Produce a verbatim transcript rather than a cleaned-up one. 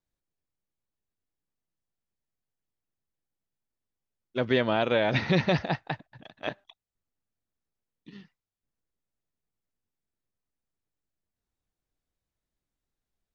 La pijamada real.